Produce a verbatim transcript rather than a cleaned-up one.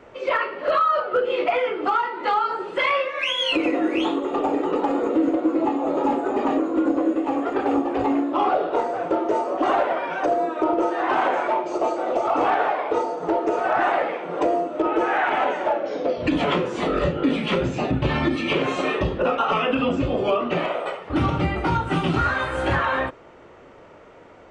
Jacob, elle va danser. Arrête de danser pour moi.